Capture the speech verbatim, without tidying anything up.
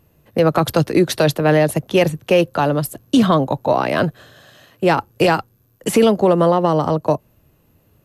kaksituhattayksitoista välillä sä kiersit keikkailemassa ihan koko ajan. Ja, ja silloin kuulemma lavalla alkoi